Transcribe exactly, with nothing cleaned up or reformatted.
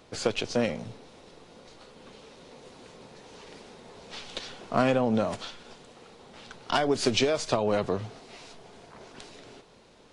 such a thing. I don't know. I would suggest, however,